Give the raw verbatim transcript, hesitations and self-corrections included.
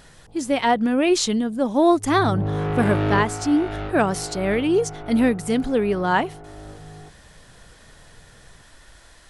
is the admiration of the whole town for her fasting, her austerities, and her exemplary life.